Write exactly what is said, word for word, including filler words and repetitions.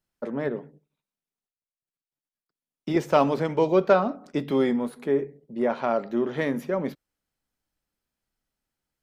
Armero. Y estábamos en Bogotá y tuvimos que viajar de urgencia, o mis